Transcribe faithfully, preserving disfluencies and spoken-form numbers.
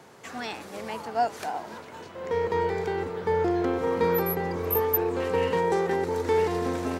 Win. Didn't make the vote go.